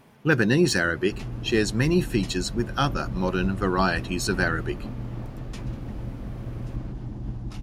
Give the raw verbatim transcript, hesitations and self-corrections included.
Lebanese Arabic shares many features with other modern varieties of Arabic.